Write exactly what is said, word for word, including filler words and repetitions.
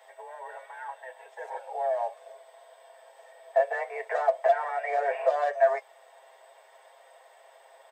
You go over the mountain, it's a different world. And then you drop down on the other side and everything.